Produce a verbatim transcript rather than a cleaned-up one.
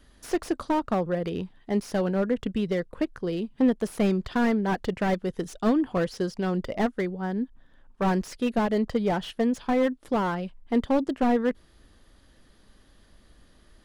Six o'clock already, and so in order to be there quickly, and at the same time not to drive with his own horses known to everyone, Vronsky got into Yashvin's hired fly and told the driver